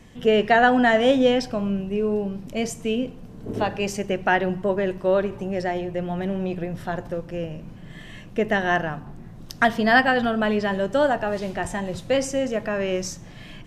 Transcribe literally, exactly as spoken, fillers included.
Que cada una d'elles, com diu Esti, fa que se te pare un poc el cor i tingues ahí, de moment, un microinfarto que, que t'agarra. Al final acabes normalitzant-lo tot, acabes encaixant les peces i acabes